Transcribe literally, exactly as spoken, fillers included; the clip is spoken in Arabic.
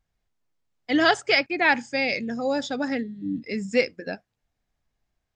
الهاسكي اكيد عارفاه، اللي هو شبه ال- الذئب ده.